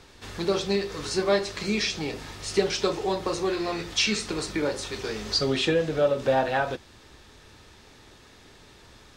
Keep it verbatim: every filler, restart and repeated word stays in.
Мы должны взывать Кришне с тем, чтобы Он позволил нам чисто воспевать Святое Имя. So we shouldn't develop bad habits.